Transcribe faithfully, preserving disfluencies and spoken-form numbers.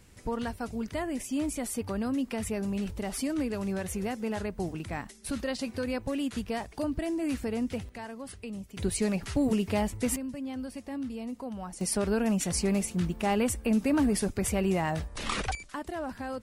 por la Facultad de Ciencias Económicas y Administración de la Universidad de la República. Su trayectoria política comprende diferentes cargos en instituciones públicas, desempeñándose también como asesor de organizaciones sindicales en temas de su especialidad. Ha trabajado